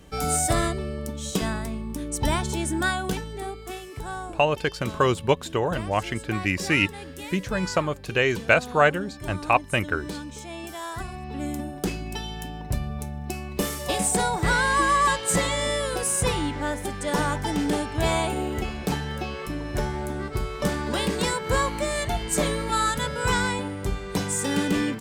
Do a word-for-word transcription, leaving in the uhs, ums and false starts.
Sunshine splashes my window pane cold. Politics and Prose Bookstore in Washington, D C, featuring some of today's best writers and top thinkers. It's so hard to see past the dark and the gray when you're broken into